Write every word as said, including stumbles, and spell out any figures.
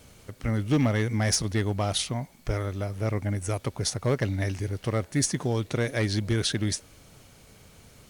Prima di tutto il maestro Diego Basso per aver organizzato questa cosa, che è il direttore artistico, oltre a esibirsi lui